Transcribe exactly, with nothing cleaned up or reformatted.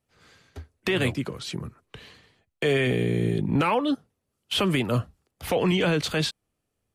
Det er okay. Rigtig godt, Simon. Øh, navnet som vinder får nioghalvtreds